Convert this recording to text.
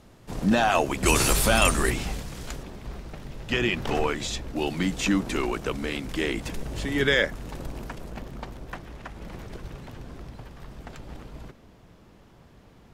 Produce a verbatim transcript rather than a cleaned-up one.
Now we go to the foundry. Get in, boys. We'll meet you two at the main gate. See you there.